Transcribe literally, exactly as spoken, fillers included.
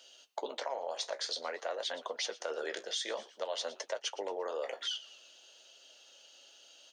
Controla les taxes meritades en concepte d'habilitació de les entitats col·laboradores.